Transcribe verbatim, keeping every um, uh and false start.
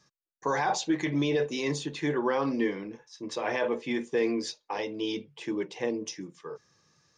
Perhaps we could meet at the Institute around noon, since I have a few things I need to attend to first.